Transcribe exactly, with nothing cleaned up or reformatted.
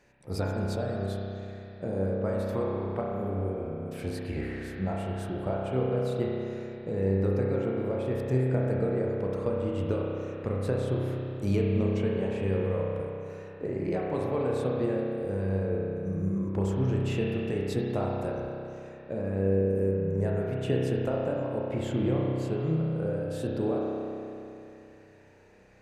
Zachęcając Państwo, wszystkich naszych słuchaczy obecnie do tego, żeby właśnie w tych kategoriach podchodzić do procesów jednoczenia się Europy. Ja pozwolę sobie posłużyć się tutaj cytatem, mianowicie cytatem opisującym sytuację